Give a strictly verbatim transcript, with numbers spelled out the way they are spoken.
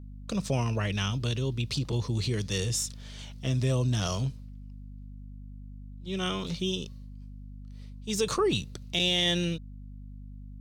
going to form right now, but it'll be people who hear this and they'll know, you know, he he's a creep. And